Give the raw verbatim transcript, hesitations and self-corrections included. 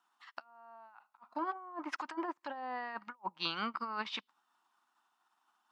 Uh, acum discutând despre blogging uh, și